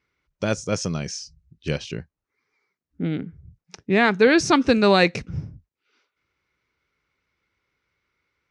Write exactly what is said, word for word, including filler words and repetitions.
that's that's a nice gesture. Hmm. Yeah, there is something to like.